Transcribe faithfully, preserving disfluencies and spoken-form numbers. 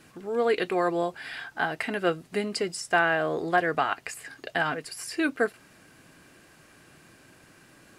really adorable, uh, kind of a vintage style letterbox. Uh, it's super